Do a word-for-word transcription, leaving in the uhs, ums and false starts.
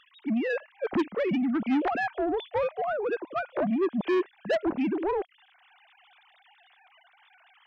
Quick rating and review on Apple or Spotify, whatever platform you listen to. That would be the world.